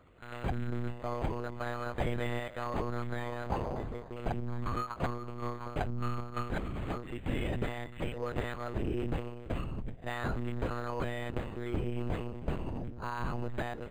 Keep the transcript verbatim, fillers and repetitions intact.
She's saying that she would never leave me, down in her way to dream. I was at